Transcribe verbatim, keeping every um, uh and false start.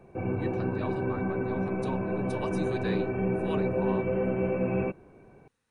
與朋友同埋盟友合作嚟到阻止佢哋科靈化。